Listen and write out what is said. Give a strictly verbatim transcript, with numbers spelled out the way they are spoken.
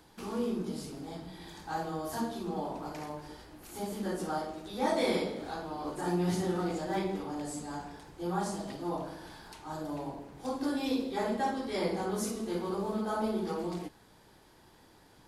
すごいんですよね。あのさっきもあの先生たちは嫌であの残業してるわけじゃないっていうお話が出ましたけど、あの本当にやりたくて楽しくて子どものためにと思って